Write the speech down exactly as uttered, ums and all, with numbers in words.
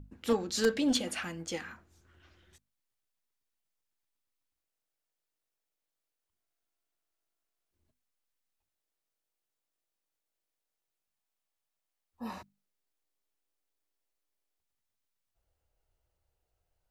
组织并且参加。哦，